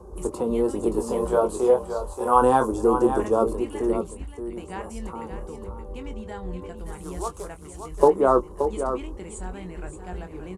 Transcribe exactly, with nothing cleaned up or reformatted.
For ten years, they did the same jobs here, and on average, they did the jobs in thirty less time. Hope you are, hope you are.